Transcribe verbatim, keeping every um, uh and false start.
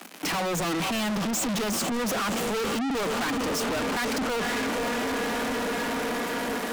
Towels on hand, he suggests schools opt for indoor practice, where practical